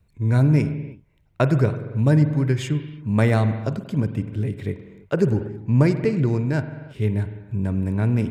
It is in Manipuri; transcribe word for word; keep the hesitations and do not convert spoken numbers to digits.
ꯉꯥꯡꯅꯩ ꯑꯗꯨꯒ ꯃꯅꯤꯄꯨꯔꯗꯁꯨ ꯃꯌꯥꯝ ꯑꯗꯨꯛꯀꯤ ꯃꯇꯤꯛ ꯂꯩꯈ꯭ꯔꯦ ꯑꯗꯨꯕꯨ ꯃꯩꯇꯩꯂꯣꯟꯅ ꯍꯦꯟꯅ ꯅꯝꯅ ꯉꯥꯡꯅꯩ꯫